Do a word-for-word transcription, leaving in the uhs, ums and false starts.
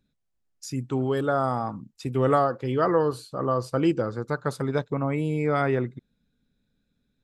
Si tuve la, si tuve la, que iba a los, a las salitas, estas casalitas que uno iba y el